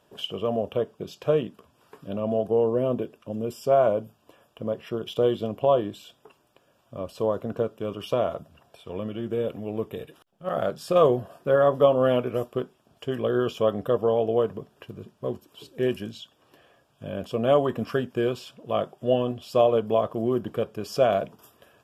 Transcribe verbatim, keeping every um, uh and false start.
is I'm going to take this tape and I'm going to go around it on this side to make sure it stays in place uh, so I can cut the other side. So let me do that and we'll look at it. Alright, so there I've gone around it. I put two layers so I can cover all the way to, to the, both edges. And so now we can treat this like one solid block of wood to cut this side.